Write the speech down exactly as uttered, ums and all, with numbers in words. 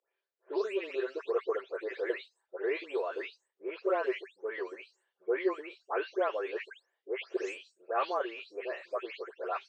சூரியனில் இருந்து புறப்படும் கதிர்களை ரேடியோ அலை, infrared வெள்ளொளி, வெள்ளொளி, ultra violet, x ray, gamma ரே என வகைப்படுத்தலாம்.